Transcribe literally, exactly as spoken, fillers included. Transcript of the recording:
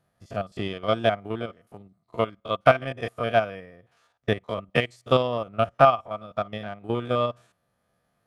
Sí, el gol de Angulo, que fue un gol totalmente fuera de, de contexto, no estaba jugando tan bien Angulo.